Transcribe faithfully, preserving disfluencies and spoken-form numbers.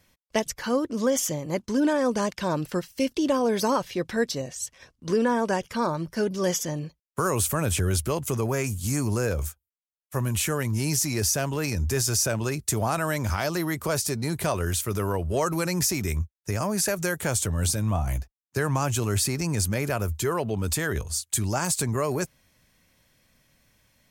That's code LISTEN at Blue Nile dot com for fifty dollars off your purchase. Blue Nile dot com, code LISTEN. Burrow's furniture is built for the way you live. From ensuring easy assembly and disassembly to honoring highly requested new colors for their award-winning seating, they always have their customers in mind. Their modular seating is made out of durable materials to last and grow with.